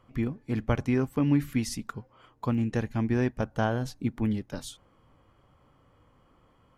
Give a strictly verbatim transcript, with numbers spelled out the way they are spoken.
El partido fue muy físico, con intercambio de patadas y puñetazos.